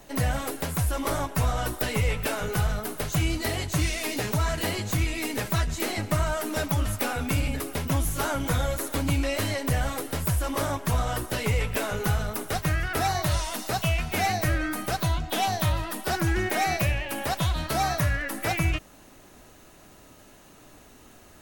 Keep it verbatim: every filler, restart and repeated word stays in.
Să mă poată egala. Cine, cine, oare cine face bani mai mulți ca mine? Nu s-a născut nimenea să mă poată egala.